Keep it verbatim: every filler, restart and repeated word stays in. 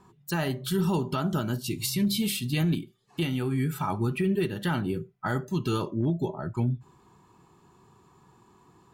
在之后短短的几个星期时间里，便由于法国军队的占领而不得无果而终。